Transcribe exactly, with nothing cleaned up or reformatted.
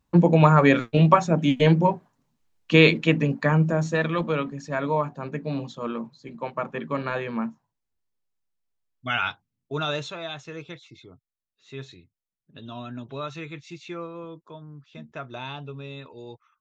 un poco más abierto, un pasatiempo que, que te encanta hacerlo, pero que sea algo bastante como solo, sin compartir con nadie más. Bueno, uno de esos es hacer ejercicio, sí o sí. No, no puedo hacer ejercicio con gente hablándome o,